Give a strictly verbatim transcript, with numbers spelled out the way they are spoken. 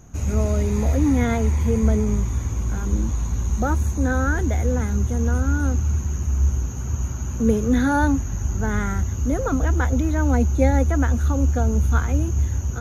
Rồi mỗi ngày thì mình um, buff nó để làm cho nó mịn hơn. Và nếu mà các bạn đi ra ngoài chơi, các bạn không cần phải